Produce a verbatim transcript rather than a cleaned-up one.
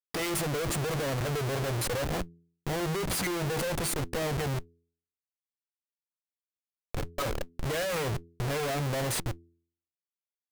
في سندوتش برجر، انا بحب البرجر بصراحه، والبيبسي والبطاطس وبتاع كده. جامد. هو عم بنص